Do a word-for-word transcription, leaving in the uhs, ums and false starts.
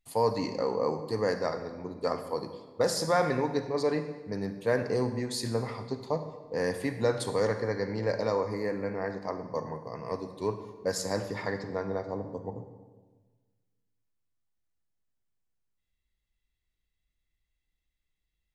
فاضي او او تبعد عن المدن دي على الفاضي. بس بقى من وجهة نظري، من البلان A وبي وسي اللي انا حاططها، آه، في بلان صغيره كده جميله، الا وهي اللي انا عايز اتعلم برمجه. انا اه دكتور، بس هل في حاجه تمنعني ان انا اتعلم برمجه؟